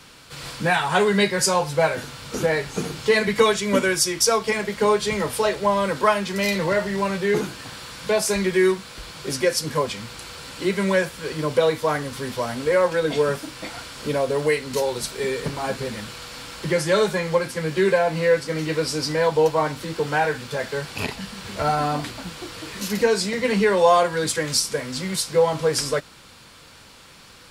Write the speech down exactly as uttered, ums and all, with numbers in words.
Now, how do we make ourselves better? Okay, canopy coaching, whether it's the Excel Canopy Coaching or Flight One or Brian Germain or whoever you want to do, best thing to do is get some coaching. Even with, you know, belly flying and free flying, they are really worth, you know, their weight in gold, in my opinion. Because the other thing, what it's going to do down here, it's going to give us this male bovine fecal matter detector. Um, because you're going to hear a lot of really strange things. You used to go on places like